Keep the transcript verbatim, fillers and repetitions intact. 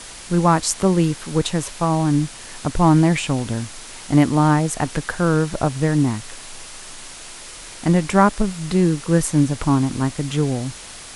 We watch the leaf which has fallen upon their shoulder, and it lies at the curve of their neck. And a drop of dew glistens upon it like a jewel,